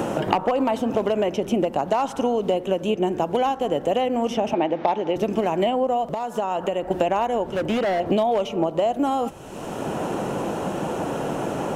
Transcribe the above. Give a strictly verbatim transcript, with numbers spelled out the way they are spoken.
Apoi mai sunt probleme ce țin de cadastru, de clădiri neîntabulate, de terenuri și așa mai departe. De exemplu, la Neuro, baza de recuperare, o clădire nouă și modernă.